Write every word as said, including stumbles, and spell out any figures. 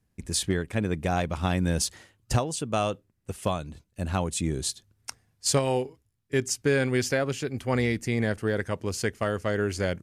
the spirit, kind of the guy behind this. Tell us about the fund and how it's used. So it's been, we established it in twenty eighteen after we had a couple of sick firefighters that